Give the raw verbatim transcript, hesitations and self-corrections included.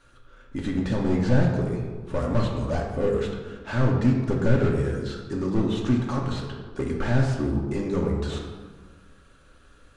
If you can tell me exactly, for I must know that first, how deep the gutter is in the little street opposite that you pass through in going to school.